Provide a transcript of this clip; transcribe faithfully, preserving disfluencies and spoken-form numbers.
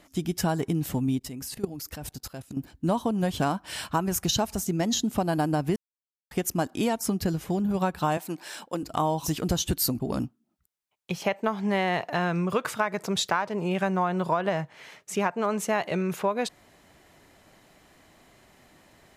digitale Infomeetings, Führungskräftetreffen, noch und nöcher, haben wir es geschafft, dass die Menschen voneinander wissen, jetzt mal eher zum Telefonhörer greifen und auch sich Unterstützung holen. Ich hätte noch eine ähm, Rückfrage zum Start in Ihrer neuen Rolle. Sie hatten uns ja im Vorgespräch